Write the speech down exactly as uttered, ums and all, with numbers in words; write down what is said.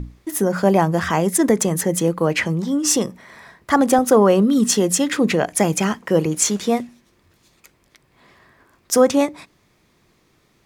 妻子和两个孩子的检测结果呈阴性，他们将作为密切接触者在家隔离七天。昨天